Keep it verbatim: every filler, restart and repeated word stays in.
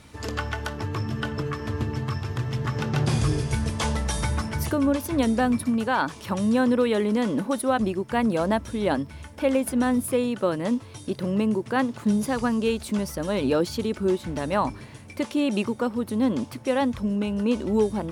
스콧 모리슨 연방 총리가 경년으로 열리는 호주와 미국 간 연합훈련 텔리즈만 세이버는 이 동맹국 간 군사관계의 중요성을 여실히 보여준다며 특히 미국과 호주는 특별한 동맹 및 우호 관계